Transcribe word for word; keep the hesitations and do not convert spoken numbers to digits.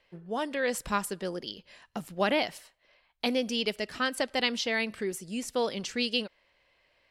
wondrous possibility of what if. And indeed, if the concept that I'm sharing proves useful, intriguing,